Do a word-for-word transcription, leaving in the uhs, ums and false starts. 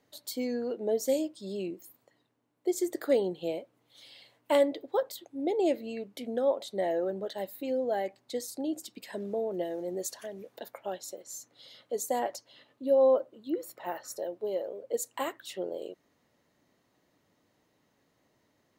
To Mosaic Youth. This is the Queen here, and what many of you do not know, and what I feel like just needs to become more known in this time of crisis, is that your youth pastor, Will, is actually